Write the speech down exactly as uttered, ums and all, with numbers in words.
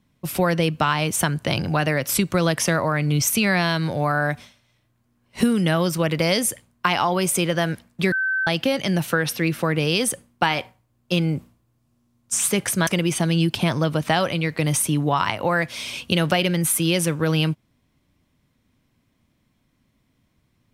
before they buy something, whether it's Super Elixir or a new serum or who knows what it is. I always say to them, you're like it in the first three, four days, but in six months, it's going to be something you can't live without, and you're going to see why. Or, you know, vitamin C is a really important